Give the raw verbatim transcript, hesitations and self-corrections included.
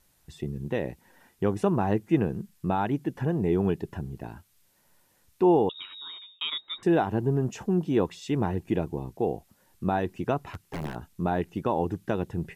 수 있는데 여기서 말귀는 말이 뜻하는 내용을 뜻합니다. 또 뜻을 알아듣는 총기 역시 말귀라고 하고 말귀가 밝다나 말귀가 어둡다 같은